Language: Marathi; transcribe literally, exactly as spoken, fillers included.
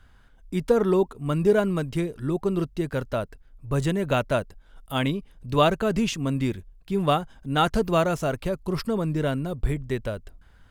इतर लोक मंदिरांमध्ये लोकनृत्ये करतात, भजने गातात आणि द्वारकाधीश मंदिर किंवा नाथद्वारासारख्या कृष्ण मंदिरांना भेट देतात.